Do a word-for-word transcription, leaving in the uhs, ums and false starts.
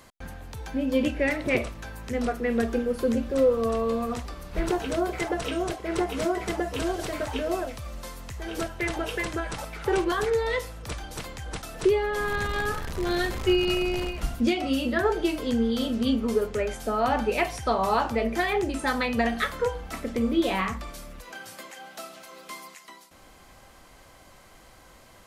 Ini jadi kan kayak nembak-nembakin musuh gitu loh. Tembak dor, tembak dor, tembak dor, tembak dor, tembak dor. Tembak, tembak, tembak. Seru banget. Ya, mati. Jadi, download game ini di Google Play Store, di App Store, dan kalian bisa main bareng aku. Aku tunggu ya.